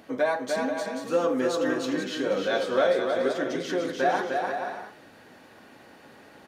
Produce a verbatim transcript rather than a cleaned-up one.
Back to the Mister G Show. That's right. Mister G Show's back.